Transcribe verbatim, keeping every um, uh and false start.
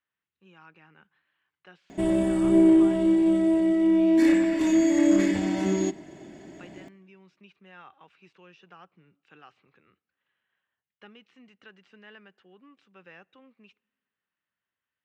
Ja, gerne. Das bei denen wir uns nicht mehr auf historische Daten verlassen können. Damit sind die traditionellen Methoden zur Bewertung nicht